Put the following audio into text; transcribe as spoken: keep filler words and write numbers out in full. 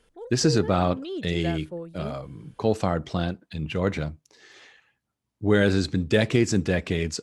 This is about a um, coal-fired plant in Georgia, where there's been decades and decades